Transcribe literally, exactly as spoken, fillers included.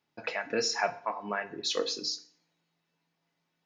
campus have online resources.